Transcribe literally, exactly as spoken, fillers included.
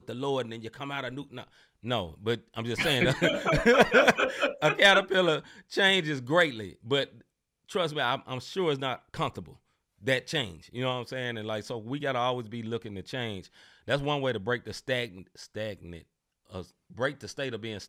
the Lord, and then you come out of New. No, no, but I'm just saying, a caterpillar changes greatly, but trust me, I'm, I'm sure it's not comfortable. That change, you know what I'm saying? And like, so we got to always be looking to change. That's one way to break the stagnant, stagnant, uh, break the state of being